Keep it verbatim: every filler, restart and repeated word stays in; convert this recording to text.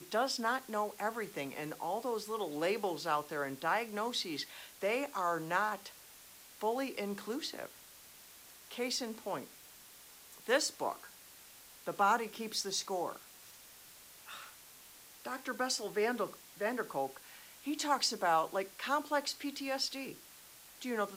does not know everything, and all those little labels out there and diagnoses, they are not fully inclusive. Case in point, this book, The Body Keeps the Score. Doctor Bessel van der Kolk, he talks about like complex P T S D. Do you know that